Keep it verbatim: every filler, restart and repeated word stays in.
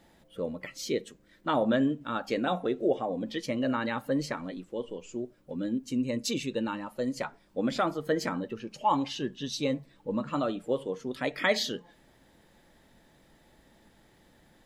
所以我们感谢主。那我们啊简单回顾哈，我们之前跟大家分享了以弗所书，我们今天继续跟大家分享。我们上次分享的就是创世之先，我们看到以弗所书它一开始